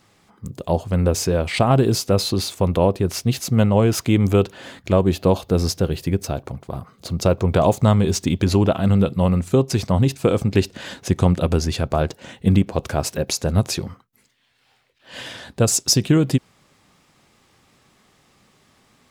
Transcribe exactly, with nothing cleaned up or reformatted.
Und auch wenn das sehr schade ist, dass es von dort jetzt nichts mehr Neues geben wird, glaube ich doch, dass es der richtige Zeitpunkt war. Zum Zeitpunkt der Aufnahme ist die Episode hundertneunundvierzig noch nicht veröffentlicht, sie kommt aber sicher bald in die Podcast-Apps der Nation. Das Security